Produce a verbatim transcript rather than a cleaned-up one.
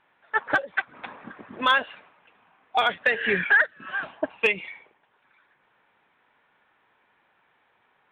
Mine. All right, thank you. Let's see.